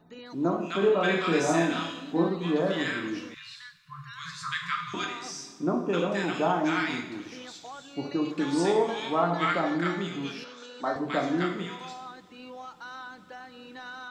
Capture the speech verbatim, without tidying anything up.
não prevalecerão quando vier o juízo. Pois os pecadores não terão lugar entre os justos, porque o Senhor guarda o caminho dos justos, mas o caminho